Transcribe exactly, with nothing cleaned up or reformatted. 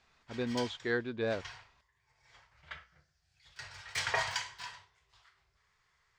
I've been most scared to death.